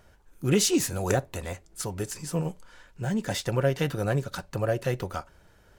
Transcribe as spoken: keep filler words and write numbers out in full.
嬉しいですね、親ってね。そう、別にその、何かしてもらいたいとか何か買ってもらいたいとか、